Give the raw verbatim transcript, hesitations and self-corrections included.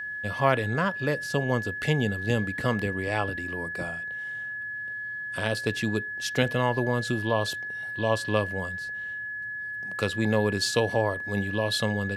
and heart and not let someone's opinion of them become their reality, Lord God. I ask that you would strengthen all the ones who've lost lost loved ones, because we know it is so hard when you lost someone that